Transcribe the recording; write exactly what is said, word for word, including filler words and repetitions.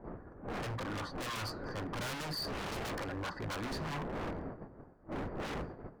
entre los temas centrales, el nacionalismo,